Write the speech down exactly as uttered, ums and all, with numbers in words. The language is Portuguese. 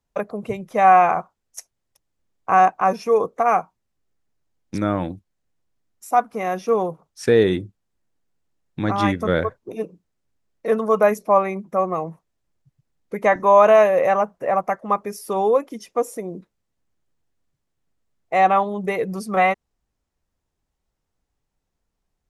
com quem que a, a, a Jo tá? Não, Sabe quem é a Jo? sei. Uma Ah, então não diva. vou- eu eu não vou dar spoiler então, não. Porque agora ela, ela tá com uma pessoa que, tipo assim, era um de- dos médicos